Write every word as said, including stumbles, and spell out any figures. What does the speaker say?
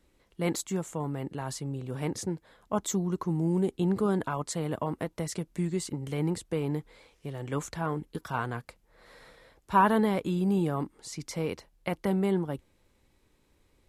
Landsstyreformand Lars Emil Johansen og Thule Kommune indgået en aftale om, at der skal bygges en landingsbane eller en lufthavn i Qaanaaq. Parterne er enige om, citat, at der mellem